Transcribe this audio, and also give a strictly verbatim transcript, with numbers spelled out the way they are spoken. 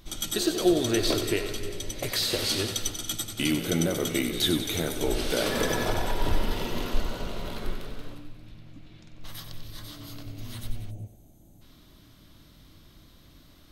Isn't all this a bit excessive? You can never be too careful, Daniel.